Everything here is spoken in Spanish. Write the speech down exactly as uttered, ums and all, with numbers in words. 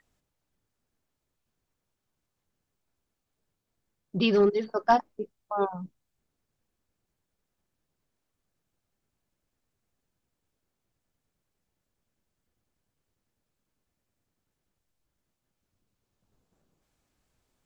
¿De dónde tocaste? Ah,